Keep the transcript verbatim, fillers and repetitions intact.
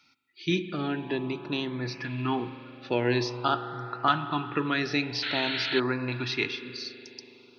He earned the nickname Mister No for his un- uncompromising stance during negotiations.